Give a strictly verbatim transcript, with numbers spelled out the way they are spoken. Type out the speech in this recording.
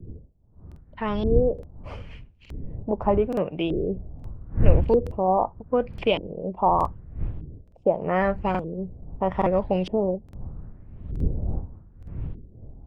ทั้ง บุคลิกหนูดี หนูพูดเพราะ พูดเสียงเพราะ เสียงน่าฟัง ใครๆก็คงชอบ